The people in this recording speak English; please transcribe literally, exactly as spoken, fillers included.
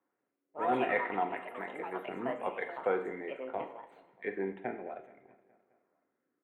One economic mechanism of exposing these costs is internalizing them.